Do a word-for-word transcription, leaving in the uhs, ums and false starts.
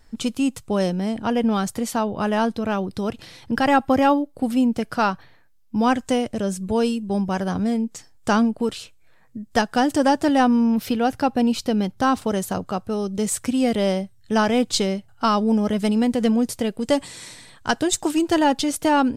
citit poeme ale noastre sau ale altor autori în care apăreau cuvinte ca moarte, război, bombardament, tancuri. Dacă altădată le-am fi luat ca pe niște metafore sau ca pe o descriere la rece a unor evenimente de mult trecute, atunci cuvintele acestea